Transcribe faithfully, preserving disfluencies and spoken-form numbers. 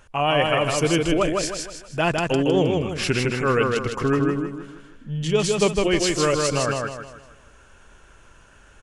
I have said it twice. That, that alone should encourage the crew. Just, Just the place, place for a snark. snark.